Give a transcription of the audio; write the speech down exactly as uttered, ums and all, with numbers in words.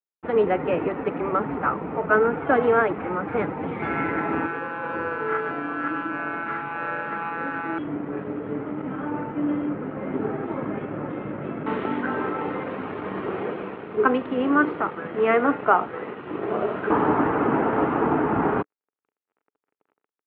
人にだけ言ってきました。他の人には言ってません。髪切りました。似合いますか？